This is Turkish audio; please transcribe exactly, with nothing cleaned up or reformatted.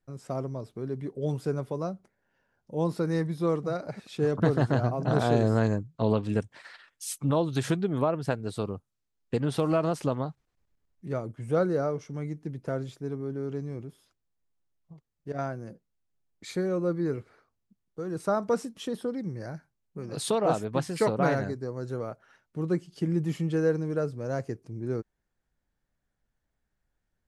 sarmaz. Böyle bir on sene falan. On seneye biz orada şey yaparız ya, Aynen anlaşırız. aynen olabilir. S- Ne oldu, düşündün mü? Var mı sende soru? Benim sorular nasıl ama? Ya güzel ya, hoşuma gitti, bir tercihleri böyle öğreniyoruz. Yani şey olabilir. Böyle sana basit bir şey sorayım mı ya? Böyle Sor abi, basit bir, basit çok sor merak aynen. ediyorum acaba. Buradaki kirli düşüncelerini biraz merak ettim, biliyorum.